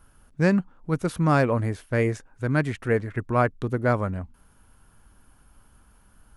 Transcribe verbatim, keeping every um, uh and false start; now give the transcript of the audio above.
Then, with a smile on his face, the magistrate replied to the governor.